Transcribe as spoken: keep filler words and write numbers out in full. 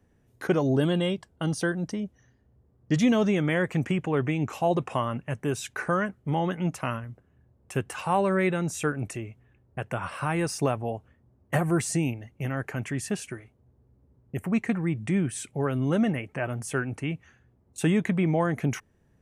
could eliminate uncertainty? Did you know the American people are being called upon at this current moment in time to tolerate uncertainty at the highest level ever seen in our country's history? If we could reduce or eliminate that uncertainty so you could be more in control,